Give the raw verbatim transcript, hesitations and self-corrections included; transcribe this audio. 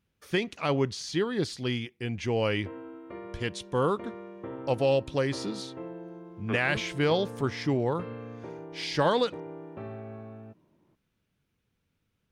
think I would seriously enjoy Pittsburgh, of all places, Nashville for sure, Charlotte.